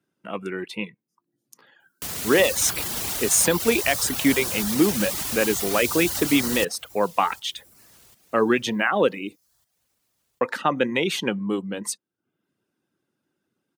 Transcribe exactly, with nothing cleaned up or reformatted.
of the routine. Risk is simply executing a movement that is likely to be missed or botched. Originality, or combination of movements,